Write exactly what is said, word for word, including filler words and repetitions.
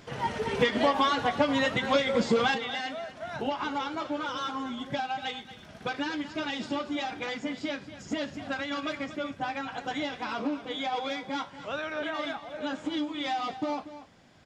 degmo maanta ka mid ah degmooyinka Soomaaliland waxaanu annaguna aanu yiraanay barnaamijkan ay soo diyaar gareysay sheef sheef sidarayo markasta u taagan daryeelka carruurta iyo haweenka inay nasiib u yeelato